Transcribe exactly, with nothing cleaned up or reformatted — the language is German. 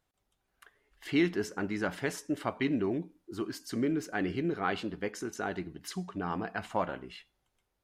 Fehlt es an dieser festen Verbindung, so ist zumindest eine hinreichende wechselseitige Bezugnahme erforderlich.